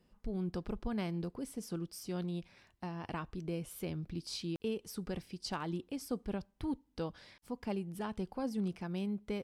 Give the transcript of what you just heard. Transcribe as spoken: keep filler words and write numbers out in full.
appunto proponendo queste soluzioni eh, rapide, semplici e superficiali e soprattutto focalizzate quasi unicamente